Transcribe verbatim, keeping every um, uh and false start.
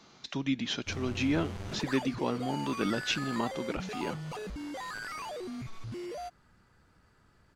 Dopo studi di sociologia, si dedicò al mondo della cinematografia.